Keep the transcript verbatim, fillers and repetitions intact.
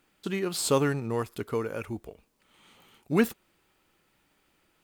University of Southern North Dakota at Hoople. With